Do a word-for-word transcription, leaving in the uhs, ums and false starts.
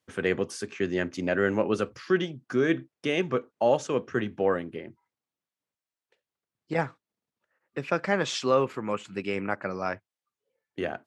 able to secure the empty netter in what was a pretty good game, but also a pretty boring game. Yeah. It felt kind of slow for most of the game, not going to lie. Yeah.